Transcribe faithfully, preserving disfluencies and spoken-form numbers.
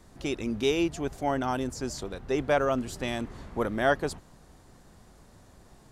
Engage with foreign audiences so that they better understand what America's